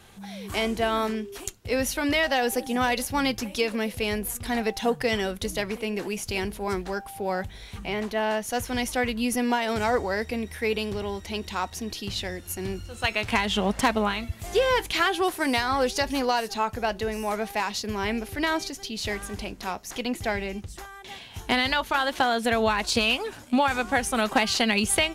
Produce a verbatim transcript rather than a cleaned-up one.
And um, it was from there that I was like, you know, I just wanted to give my fans kind of a token of just everything that we stand for and work for. And uh, so that's when I started using my own artwork and creating little tank tops and t-shirts. And so it's like a casual type of line? Yeah, it's casual for now. There's definitely a lot of talk about doing more of a fashion line, but for now it's just t-shirts and tank tops, getting started. And I know for all the fellas that are watching, more of a personal question, are you single?